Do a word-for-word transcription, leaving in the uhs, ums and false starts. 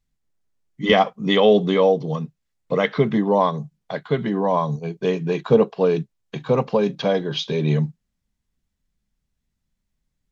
Yeah, the old, the old one. But I could be wrong. I could be wrong. They they, they could have played. They could have played Tiger Stadium.